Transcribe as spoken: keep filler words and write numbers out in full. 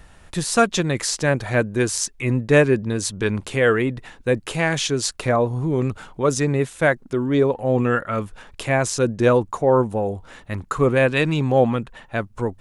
To such an extent had this indebtedness been carried that Cassius Calhoun was in effect the real owner of Casa del Corvo, and could at any moment have proclaimed